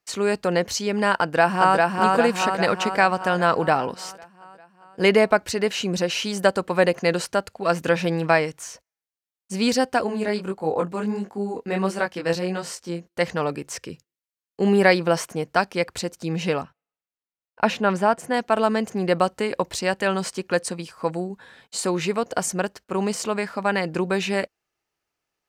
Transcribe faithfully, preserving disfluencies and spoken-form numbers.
Je to nepříjemná a drahá, drahá nikoli však neočekávatelná událost. Lidé pak především řeší, zda to povede k nedostatku a zdražení vajec. Zvířata umírají v rukou odborníků, mimo zraky veřejnosti, technologicky. Umírají vlastně tak, jak předtím žila. Až na vzácné parlamentní debaty o přijatelnosti klecových chovů jsou život a smrt průmyslově chované drůbeže